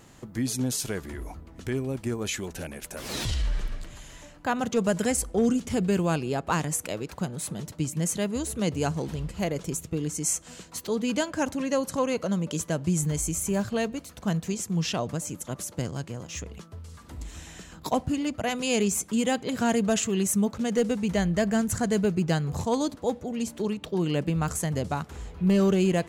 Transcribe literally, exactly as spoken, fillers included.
Business Review ბელა გელაშვილთან ერთად. გამარჯობა, დღეს ორი თებერვალია, პარასკევი, თქვენ უსმენთ Business Reviews, Media Holding ჰერეთის თბილისის სტუდიიდან ქართული და უცხოური ეკონომიკის და ბიზნესის სიახლეებით თქვენთვის მუშაობას იწყებს ბელა გელაშვილი. ყოფილი პრემიერის ირაკლი ღარიბაშვილის მოქმედებებიდან და განცხადებებიდან მხოლოდ პოპულისტური ტყუილები მახსენდება. მეორე ირაკლი